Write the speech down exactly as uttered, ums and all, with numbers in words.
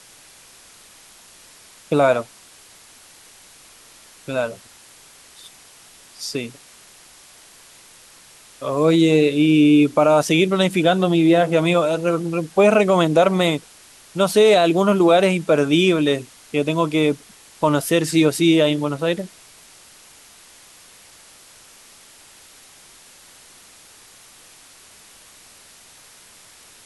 Claro, claro, sí. Oye, y para seguir planificando mi viaje, amigo, eh, re- re- ¿puedes recomendarme, no sé, algunos lugares imperdibles que tengo que conocer sí o sí ahí en Buenos Aires?